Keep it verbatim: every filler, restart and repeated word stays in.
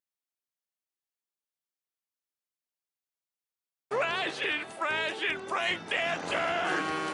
Crashing, crashing, break dancers!